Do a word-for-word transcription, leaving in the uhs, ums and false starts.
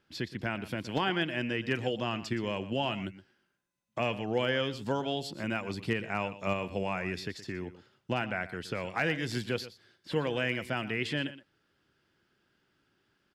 sixty pound defensive lineman, and they did hold on to uh, one of Arroyo's verbals, and that was a kid out of Hawaii, a six two linebacker. So I think this is just sort of laying a foundation.